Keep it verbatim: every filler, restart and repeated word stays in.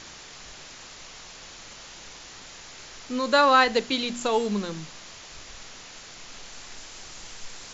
ну давай допилиться умным